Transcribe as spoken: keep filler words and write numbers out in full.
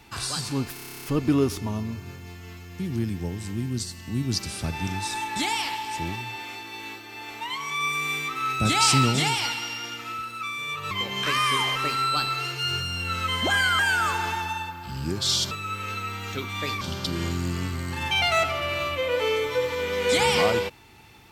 This looked fabulous, man. He really was. We was we was the fabulous. Yeah. Fool. But yeah, you know. Yeah. Three, two, three, one. Woo! Yes. Two, three. Yeah. I